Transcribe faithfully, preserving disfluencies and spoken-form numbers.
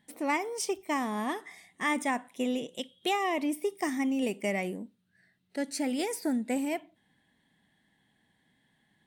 वंशिका आज आपके लिए एक प्यारी सी कहानी लेकर आई हूँ, तो चलिए सुनते हैं।